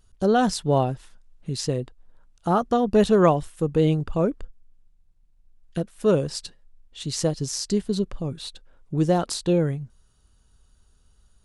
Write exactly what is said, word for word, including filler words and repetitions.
"Alas, wife," he said, "art thou better off for being pope?" At first she sat as stiff as a post, without stirring.